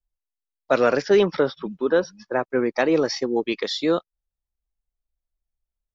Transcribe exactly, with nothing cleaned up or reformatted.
Per la resta d'infraestructures serà prioritària la seva ubicació